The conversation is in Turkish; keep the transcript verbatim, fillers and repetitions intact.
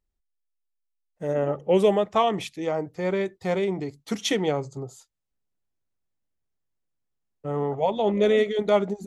Ee, o zaman tamam işte yani T R, T R indeks. Türkçe mi yazdınız? Ee, Valla onu nereye gönderdiğinizi